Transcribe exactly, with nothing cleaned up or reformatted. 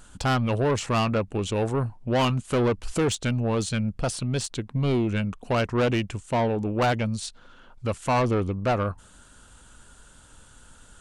time the horse roundup was over, one Philip Thurston was in pessimistic mood and quite ready to follow the wagons, the farther the better.